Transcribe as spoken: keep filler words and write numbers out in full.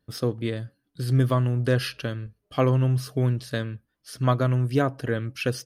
sobie, zmywaną deszczem, paloną słońcem, smaganą wiatrem przez